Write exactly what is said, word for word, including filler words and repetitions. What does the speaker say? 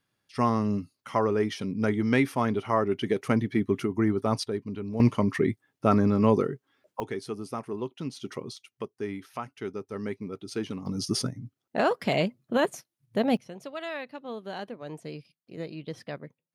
strong correlation. Now, you may find it harder to get twenty people to agree with that statement in one country than in another. Okay, so there's that reluctance to trust, but the factor that they're making that decision on is the same. Okay, well, that's that makes sense. So what are a couple of the other ones that you that you discovered?